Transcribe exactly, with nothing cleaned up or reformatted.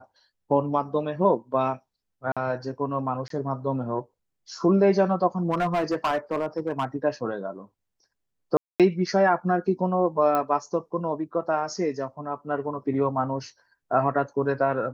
Phone মাধ্যমে হোক বা যে কোনো মানুষের মাধ্যমে হোক, শুনলেই যেন তখন মনে হয় যে পায়ের তলা থেকে মাটিটা সরে গেল। তো এই বিষয়ে আপনার কি কোনো বাস্তব কোনো অভিজ্ঞতা আছে, যখন আপনার কোনো প্রিয় মানুষ হঠাৎ করে তার